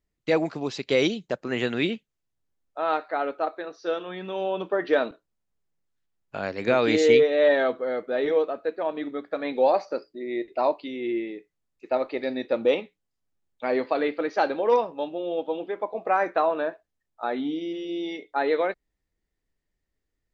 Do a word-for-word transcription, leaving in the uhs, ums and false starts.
Tem algum que você quer ir? Tá planejando ir? Ah, cara, eu tava pensando em ir no, no Pearl Jam. Ah, legal Porque, esse, hein? É, daí eu até tenho um amigo meu que também gosta e tal, que, que tava querendo ir também. Aí eu falei, falei assim, ah, demorou, vamos, vamos ver pra comprar e tal, né? Aí, aí agora